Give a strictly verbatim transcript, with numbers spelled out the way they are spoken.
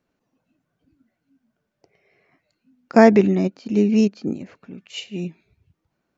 кабельное телевидение включи